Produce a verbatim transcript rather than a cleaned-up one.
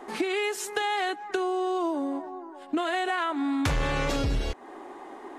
Dijiste tú, no era amor.